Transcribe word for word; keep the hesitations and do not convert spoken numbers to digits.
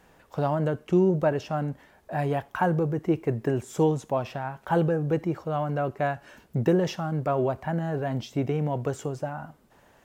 خداوند تو برشان یک قلب بدی که دلسوز باشه، قلب بدی خداوندا که دلشان به وطن رنج دیده ما بسوزه.